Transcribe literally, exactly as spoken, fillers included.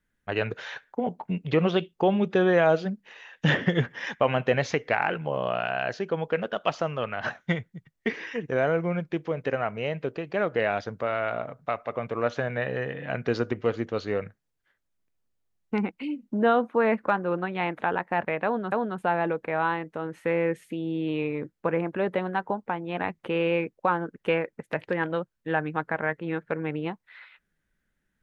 Mayando. ¿Cómo- cómo- yo no sé cómo ustedes hacen para mantenerse calmo, así como que no está pasando nada. ¿Le dan algún tipo de entrenamiento? ¿Qué, qué es lo que hacen para controlarse en, eh, ante ese tipo de situaciones? No, pues cuando uno ya entra a la carrera, uno, uno sabe a lo que va. Entonces, si, por ejemplo, yo tengo una compañera que, cuan- que está estudiando la misma carrera que yo, enfermería,